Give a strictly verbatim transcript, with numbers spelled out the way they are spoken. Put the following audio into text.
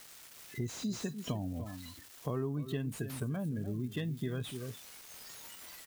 et six septembre. Pas le week-end cette semaine, mais le week-end qui va suivre.